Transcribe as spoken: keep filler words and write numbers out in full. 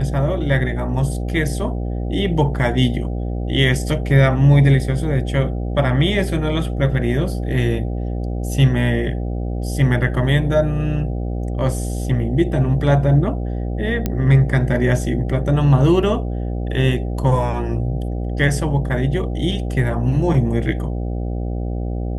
asado le agregamos queso y bocadillo. Y esto queda muy delicioso. De hecho, para mí es uno de los preferidos. Eh, si me, si me recomiendan o si me invitan un plátano, eh, me encantaría así, un plátano maduro eh, con queso, bocadillo y queda muy, muy rico.